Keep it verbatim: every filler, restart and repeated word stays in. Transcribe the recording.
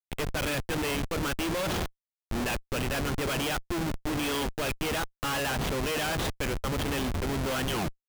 esta redacción de informativos. La actualidad nos llevaría un junio cualquiera a las hogueras, pero estamos en el segundo año